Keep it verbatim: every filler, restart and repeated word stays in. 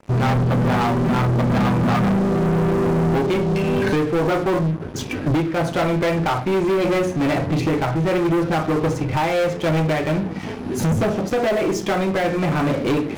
now come down, now come down, down. Okay, so four by four beat का strumming pattern काफी easy है guys, मैंने पिछले काफी सारे वीडियोस में आप लोगों को सिखाया है स्ट्रमिंग पैटर्न। सबसे पहले इस स्ट्रमिंग पैटर्न में हमें एक